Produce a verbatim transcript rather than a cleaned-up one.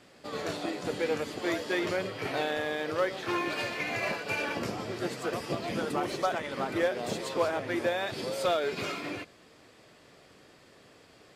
She's a bit of a speed demon, and Rachel just to, she's back. Yeah, she's quite happy there. So.